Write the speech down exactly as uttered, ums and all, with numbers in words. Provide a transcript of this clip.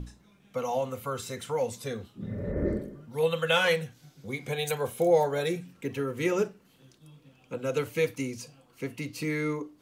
but all in the first six rolls, too. Roll number nine. Wheat penny number four already. Get to reveal it. Another fifties. fifty-two.